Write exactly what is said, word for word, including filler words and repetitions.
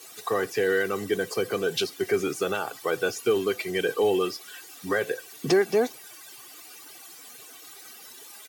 Criterion, I'm going to click on it just because it's an ad, right? They're still looking at it all as Reddit. There, there's